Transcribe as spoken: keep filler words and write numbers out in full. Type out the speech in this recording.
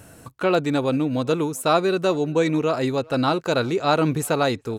ಮಕ್ಕಳ ದಿನವನ್ನು ಮೊದಲು ಸಾವಿರದ ಒಂಬೈನೂರ ಐವತ್ತ ನಾಲ್ಕರಲ್ಲಿ ಆರಂಭಿಸಲಾಯಿತು.